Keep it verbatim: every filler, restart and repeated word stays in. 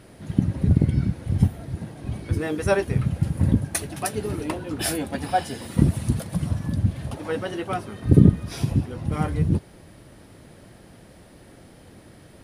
Yang besar itu? Paci-paci dulu, yang dulu. Oh iya, paci-paci. Itu paci-paci di pasar. Sudah harga itu.